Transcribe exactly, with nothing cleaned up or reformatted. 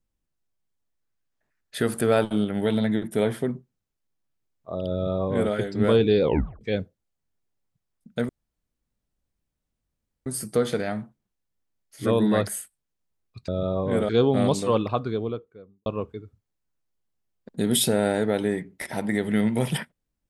شفت بقى الموبايل اللي انا جبته الايفون؟ ايه آه رايك جبت موبايل بقى؟ ايه كام؟ ايفون ستاشر يا عم. لا ستاشر برو والله. ماكس. ايه آه رايك؟ جايبه من آه مصر والله. ولا حد جايبه لك من بره كده؟ يا باشا عيب عليك، حد جابه لي من بره.